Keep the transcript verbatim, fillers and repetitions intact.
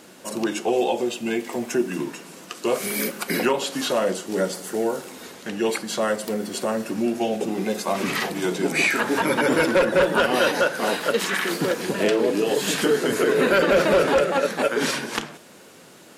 to which all others may contribute. But Jos decides who has the floor, and Jos decides when it is time to move on to the next item on the agenda. Heel Jos.